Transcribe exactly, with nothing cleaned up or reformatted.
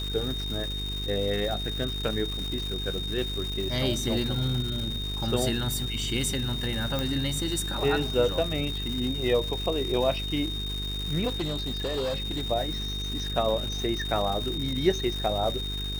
atacantes, né? É, atacantes para meio campista, eu quero dizer, porque... É, são, e se são, ele não... Como são... se ele não se mexer, se ele não treinar, talvez ele nem seja escalado. Exatamente, e é o que eu falei. Eu acho que, minha opinião sincera, eu acho que ele vai escala, ser escalado, iria ser escalado